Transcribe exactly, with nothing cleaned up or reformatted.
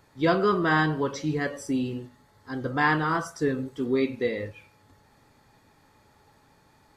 younger man what he had seen, and the man asked him to wait there.